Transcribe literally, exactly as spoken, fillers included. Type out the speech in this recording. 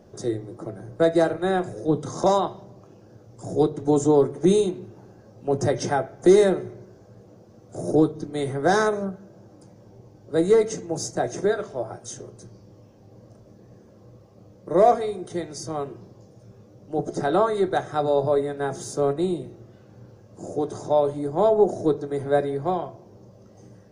طی میکنه، وگرنه خودخواه، خود بزرگبین، متکبر، خودمحور و یک مستکبر خواهد شد. راه این که انسان مبتلای به هواهای نفسانی، خودخواهی ها و خودمحوری ها